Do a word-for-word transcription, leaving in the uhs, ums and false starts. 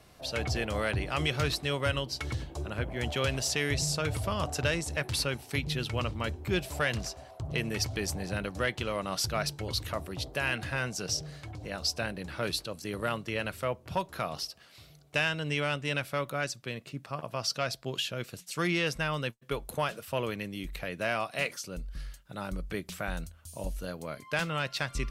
Episodes in already. I'm your host Neil Reynolds and I hope you're enjoying the series so far. Today's episode features one of my good friends in this business and a regular on our Sky Sports coverage, Dan Hanzus, the outstanding host of the Around the N F L podcast. Dan and the Around the N F L guys have been a key part of our Sky Sports show for three years now and they've built quite the following in the U K. They are excellent and I'm a big fan of their work. Dan and I chatted